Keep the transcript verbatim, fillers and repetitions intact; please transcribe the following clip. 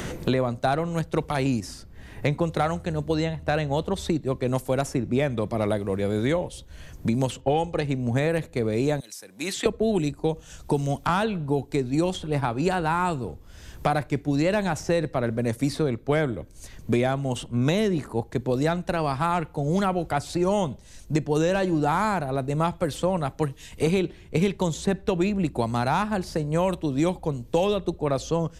levantaron nuestro país, encontraron que no podían estar en otro sitio que no fuera sirviendo para la gloria de Dios. Vimos hombres y mujeres que veían el servicio público como algo que Dios les había dado para que pudieran hacer para el beneficio del pueblo. Veamos médicos que podían trabajar con una vocación de poder ayudar a las demás personas. Es el, es el concepto bíblico: amarás al Señor tu Dios con todo tu corazón,